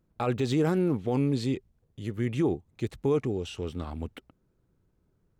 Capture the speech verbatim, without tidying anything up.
Al Jazeera ہن ووٚن زِ یہِ ویڈیو کِتھ پٲٹھۍ اوس سوزنہٕ آمُت۔